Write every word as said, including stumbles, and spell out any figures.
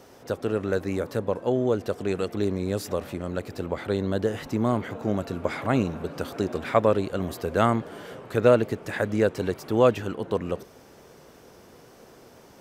التقرير الذي يعتبر أول تقرير إقليمي يصدر في مملكة البحرين مدى اهتمام حكومة البحرين بالتخطيط الحضري المستدام، وكذلك التحديات التي تواجه الأطر